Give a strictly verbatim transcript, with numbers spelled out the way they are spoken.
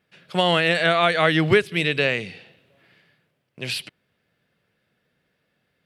Come on, are, are you with me today? There's